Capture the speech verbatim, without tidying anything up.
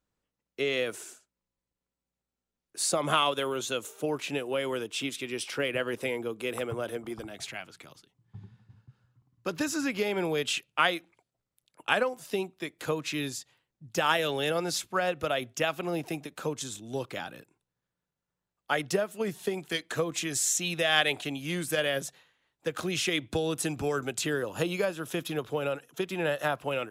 if somehow there was a fortunate way where the Chiefs could just trade everything and go get him and let him be the next Travis Kelce. But this is a game in which I I don't think that coaches dial in on the spread, but I definitely think that coaches look at it. I definitely think that coaches see that and can use that as the cliche bulletin board material. Hey, you guys are fifteen, a point on, fifteen and a half point under.